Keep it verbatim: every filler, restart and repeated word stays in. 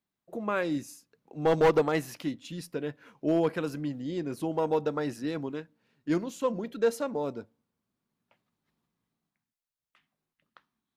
pouco mais, uma moda mais skatista, né? Ou aquelas meninas, ou uma moda mais emo, né? Eu não sou muito dessa moda.